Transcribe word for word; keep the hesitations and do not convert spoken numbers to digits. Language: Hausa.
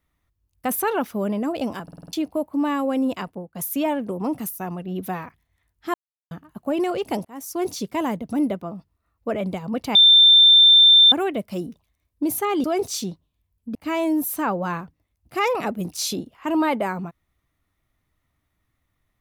Ka sarrafa wani nau'in abinci ko kuma wani abu ka siyar domin ka samu riba. Haka akwai nau'ikan kasuwanci kala daban-daban waɗanda mutane dogaro da kai. Misali, kasuwanci da kayan sawa, kayan abinci har ma da